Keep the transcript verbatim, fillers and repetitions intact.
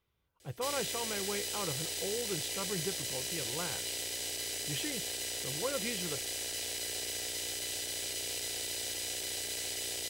I thought I saw my way out of an old and stubborn difficulty at last. You see, the royalties are the